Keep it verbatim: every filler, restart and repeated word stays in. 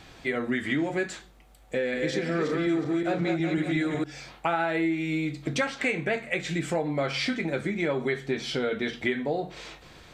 A review of it. Uh, is it a review, a media review? I just came back actually from uh, shooting a video with this uh, this gimbal.